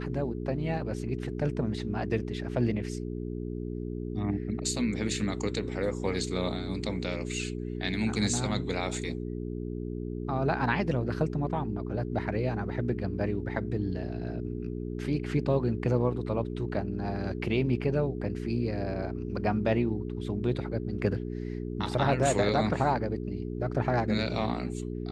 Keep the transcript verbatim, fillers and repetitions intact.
واحدة والتانية، بس جيت في التالتة مش ما قدرتش، قفل لي نفسي. آه، انا اصلا ما بحبش المأكولات البحريه خالص، لا وانت ما تعرفش يعني، ممكن السمك انا بالعافيه. اه لا انا عادي لو دخلت مطعم مأكولات بحرية انا بحب الجمبري وبحب ال في في طاجن كده برضو طلبته، كان آه، كريمي كده، وكان فيه آه، جمبري وصبيته وحاجات من كده. ع- بصراحة ده عارفه ده, ده ده. اكتر حاجة عجبتني، ده اكتر حاجة لا عجبتني اه يعني. عارفه.